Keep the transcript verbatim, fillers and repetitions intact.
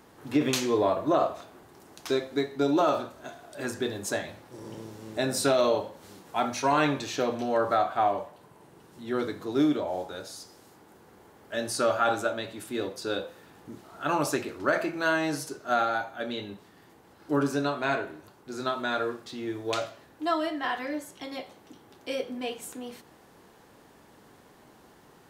giving you a lot of love. The, the, the love has been insane. And so I'm trying to show more about how you're the glue to all this. And so how does that make you feel to, I don't want to say get recognized, uh, I mean, or does it not matter to you? Does it not matter to you what? No, it matters, and it, it makes me